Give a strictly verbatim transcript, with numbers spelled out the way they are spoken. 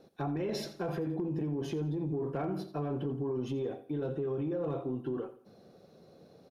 A més, ha fet contribucions importants a l'antropologia i la teoria de la cultura.